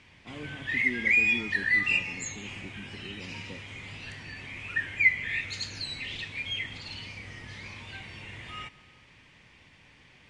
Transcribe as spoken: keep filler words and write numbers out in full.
I would have to do like a really good free job on this to be completely wrong, but